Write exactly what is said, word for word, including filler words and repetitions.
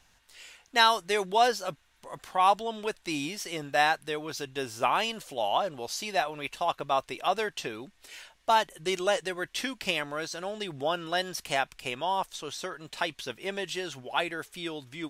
Now there was a a problem with these in that there was a design flaw, and we'll see that when we talk about the other two. But they let, there were two cameras and only one lens cap came off. So certain types of images, wider field view